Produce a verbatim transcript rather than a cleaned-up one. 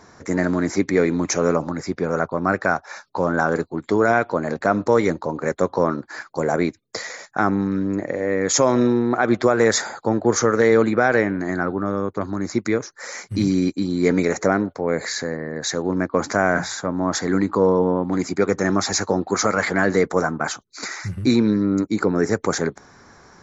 tiene el municipio y muchos de los municipios de la comarca con la agricultura, con el campo y en concreto con, con la vid. Um, eh, son habituales concursos de olivar en, en algunos otros municipios y, y en Miguel Esteban, pues eh, según me consta, somos el único municipio que tenemos ese concurso regional de poda en vaso. Uh-huh. Y, y como dices, pues el